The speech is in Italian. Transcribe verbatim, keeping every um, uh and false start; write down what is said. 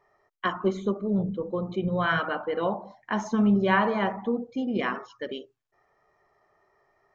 A questo punto continuava però a somigliare a tutti gli altri.